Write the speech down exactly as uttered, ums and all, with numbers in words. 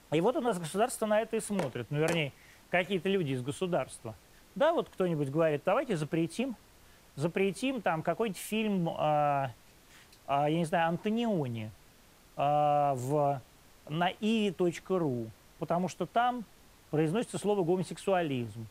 И вот у нас государство на это и смотрит. Ну, вернее, какие-то люди из государства. Да, вот кто-нибудь говорит, давайте запретим, запретим там какой-нибудь фильм, а, а, я не знаю, Антониони а, в, на иви точка ру, потому что там произносится слово гомосексуализм.